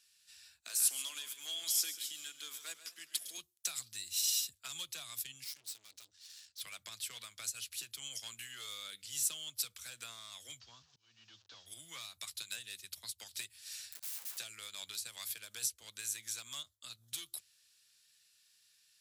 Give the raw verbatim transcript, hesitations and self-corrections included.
À son enlèvement, ce qui ne devrait plus trop tarder. Un motard a fait une chute ce matin sur la peinture d'un passage piéton rendu euh, glissante près d'un rond-point rue du Docteur Roux à Parthenay. Il a été transporté. L'hôpital Nord de Sèvres a fait la baisse pour des examens de